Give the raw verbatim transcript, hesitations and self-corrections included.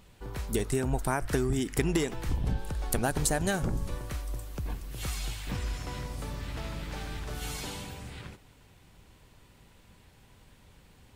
Giới thiệu một pha tự hủy kinh điển, chúng ta cùng xem nhé.